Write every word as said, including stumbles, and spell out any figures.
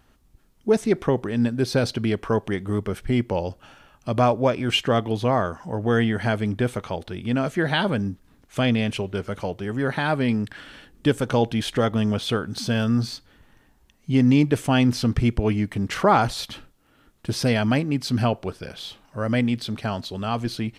with the appropriate, and this has to be appropriate group of people, about what your struggles are or where you're having difficulty. You know, if you're having financial difficulty, or if you're having difficulty struggling with certain sins, you need to find some people you can trust to say, I might need some help with this, or I might need some counsel. Now, obviously,